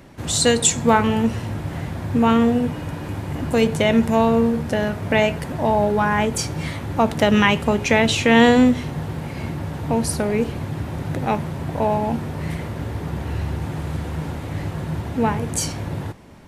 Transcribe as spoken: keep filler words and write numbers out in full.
Such one, one, for example, the black or white of the Michael Jackson. Oh, sorry, of or white.